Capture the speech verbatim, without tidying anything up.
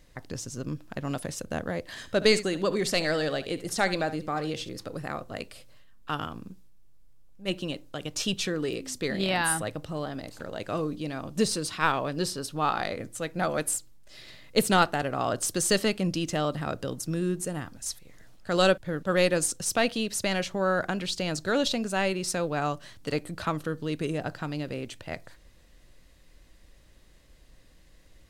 practicism. I don't know if I said that right. But basically what we were saying earlier, like it, it's talking about these body issues, but without like um, making it like a teacherly experience, yeah. like a polemic or like, oh, you know, this is how and this is why. It's like, no, it's it's not that at all. It's specific and detailed how it builds moods and atmosphere. Carlota Perez's spiky Spanish horror understands girlish anxiety so well that it could comfortably be a coming-of-age pick.